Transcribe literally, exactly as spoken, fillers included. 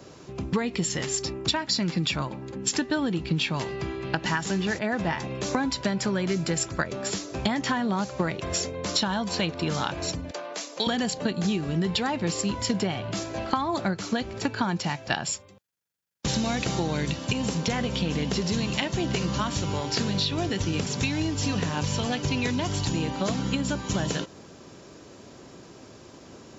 brake assist, traction control, stability control, a passenger airbag, front ventilated disc brakes, anti-lock brakes, child safety locks. Let us put you in the driver's seat today. Call or click to contact us. Smart Ford is dedicated to doing everything possible to ensure that the experience you have selecting your next vehicle is a pleasant one.